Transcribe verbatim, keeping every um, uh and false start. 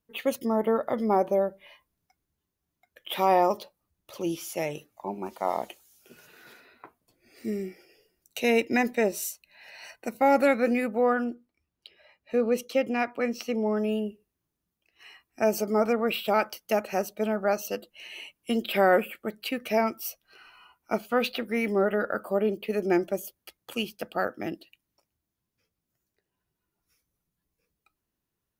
with murder of mother, child, police say. Oh my God. Hmm. Okay, Memphis. The father of the newborn who was kidnapped Wednesday morning as the mother was shot to death has been arrested and charged with two counts of first-degree murder, according to the Memphis Police Department.